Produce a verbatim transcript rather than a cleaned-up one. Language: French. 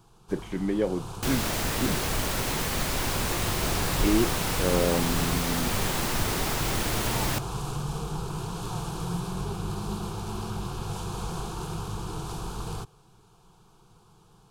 peut-être le meilleur de et euh...